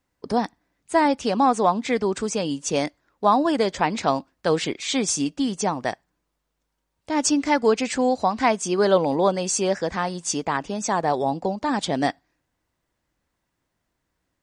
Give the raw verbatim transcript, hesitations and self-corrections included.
段。在铁帽子王制度出现以前，王位的传承都是世袭递降的。大清开国之初，皇太极为了笼络那些和他一起打天下的王公大臣们，